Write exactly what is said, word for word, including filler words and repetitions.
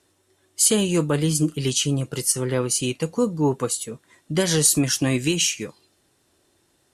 Вся ее болезнь и лечение представлялись ей такой глупостью, даже смешной вещью.